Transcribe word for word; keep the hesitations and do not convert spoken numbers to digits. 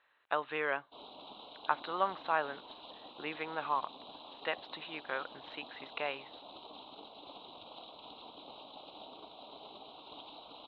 Elvira, after long silence, leaving the heart, steps to Hugo and seeks his gaze.